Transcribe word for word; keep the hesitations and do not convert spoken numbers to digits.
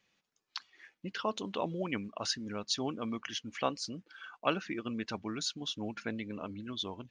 Nitrat- und Ammonium-Assimilation ermöglichen Pflanzen, alle für ihren Metabolismus notwendigen Aminosäuren